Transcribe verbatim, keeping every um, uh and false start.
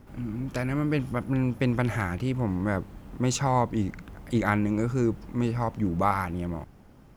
อืมแต่นั้นมันเป็นแบบมันเป็นปัญหาที่ผมแบบไม่ชอบอีกอีกอันหนึ่งก็คือไม่ชอบอยู่บ้านเนี่ยหมอก